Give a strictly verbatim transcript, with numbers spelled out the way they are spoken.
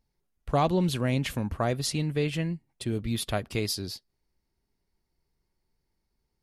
Problems range from privacy invasion to abuse-type cases.